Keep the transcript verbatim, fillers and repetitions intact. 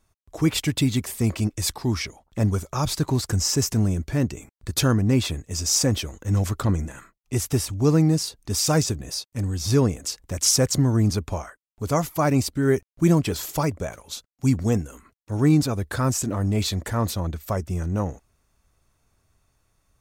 Quick strategic thinking is crucial, and with obstacles consistently impending, determination is essential in overcoming them. It's this willingness, decisiveness, and resilience that sets Marines apart. With our fighting spirit, we don't just fight battles, we win them. Marines are the constant our nation counts on to fight the unknown.